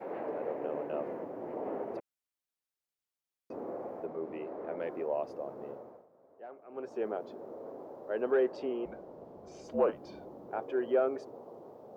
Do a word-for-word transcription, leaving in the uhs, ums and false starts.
I don't know enough to the movie. I might be lost on me. Yeah, I'm, I'm going to say him out too. All right, number eighteen, Slight. After Young's